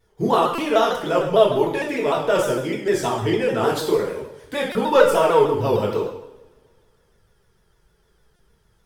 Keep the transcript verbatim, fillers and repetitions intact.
હું આખી રાત ક્લબમાં મોટેથી વાગતા સંગીતને સાંભળીને નાચતો રહ્યો. તે ખૂબ જ સારો અનુભવ હતો.